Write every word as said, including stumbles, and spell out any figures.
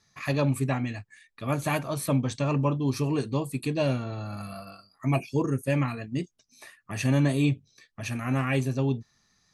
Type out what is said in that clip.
حاجه مفيده اعملها. كمان ساعات اصلا بشتغل برضو شغل اضافي كده، عمل حر فاهم، على النت. عشان انا ايه، عشان انا عايز ازود